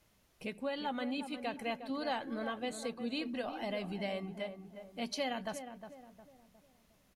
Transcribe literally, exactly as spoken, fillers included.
Che quella magnifica creatura non avesse equilibrio era evidente, e c'era da